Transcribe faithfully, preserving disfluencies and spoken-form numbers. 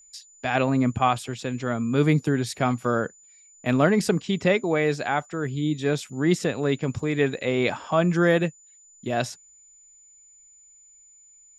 battling imposter syndrome, moving through discomfort, and learning some key takeaways after he just recently completed a hundred, yes,